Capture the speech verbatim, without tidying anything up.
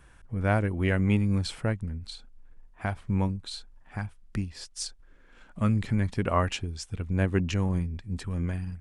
Without it we are meaningless fragments, half monks, half beasts, unconnected arches that have never joined into a man.